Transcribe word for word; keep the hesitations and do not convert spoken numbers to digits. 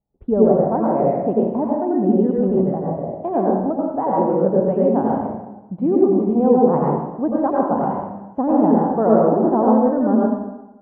P O S Hardware takes every major payment method and looks fabulous at the same time. Do retail right with Shopify. Sign up for a one dollar per month